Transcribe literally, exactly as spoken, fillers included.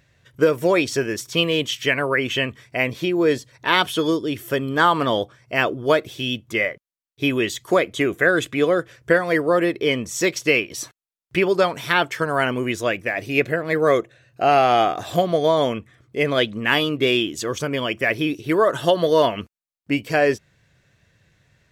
the voice of this teenage generation, and he was absolutely phenomenal at what he did. He was quick, too. Ferris Bueller apparently wrote it in six days. People don't have turnaround in movies like that. He apparently wrote uh, Home Alone in like nine days or something like that. He, he wrote Home Alone because